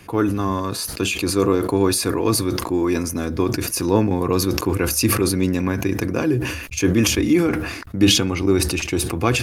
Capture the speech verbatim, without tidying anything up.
Прикольно з точки зору якогось розвитку, я не знаю, доти в цілому, розвитку гравців, розуміння мети і так далі. Що більше ігор, більше можливості щось побачити.